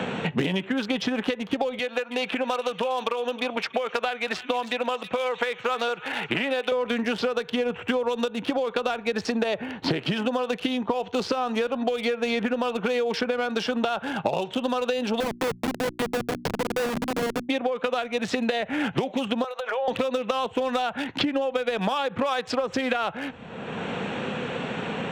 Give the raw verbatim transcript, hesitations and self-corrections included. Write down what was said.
bin iki yüz geçilirken iki boy gerilerinde iki numaralı Don Brown'un bir buçuk boy kadar gerisinde on bir numaralı Perfect Runner. Yine dördüncü sıradaki yeri tutuyor. Onların iki boy kadar gerisinde sekiz numaralı King of the Sun. Yarım boy geride yedi numaralı Grey Ocean hemen dışında. altı numaralı Angel of bir boy kadar gerisinde. dokuz numarada Long Runner, daha sonra Kinobe ve My Pride sırasıyla